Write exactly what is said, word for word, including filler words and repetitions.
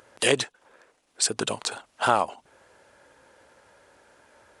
"Dead?" said the doctor. "How?"